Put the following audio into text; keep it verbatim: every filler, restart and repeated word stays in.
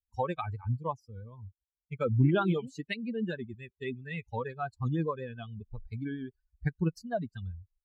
거래가 아직 안 들어왔어요. 그러니까 물량이 없이 땡기는 자리이기 때문에 거래가 전일 거래량부터 백 일, 백 퍼센트 튼 날이 있잖아요.